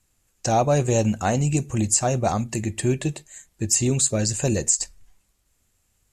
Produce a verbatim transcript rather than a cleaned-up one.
Dabei werden einige Polizeibeamte getötet beziehungsweise verletzt.